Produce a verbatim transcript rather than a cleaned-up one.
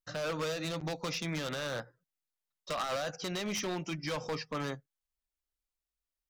بالاخره باید اینو بکشیم یا نه؟ تا ابد که نمیشه اون تو جا خوش کنه.